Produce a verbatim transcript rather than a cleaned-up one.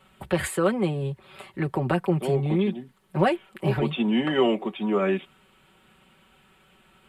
personne et le combat continue. On continue. Ouais. On oui. continue, on continue à